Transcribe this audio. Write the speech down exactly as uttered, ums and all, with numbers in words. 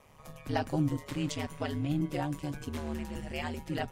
La conduttrice è attualmente anche al timone del reality La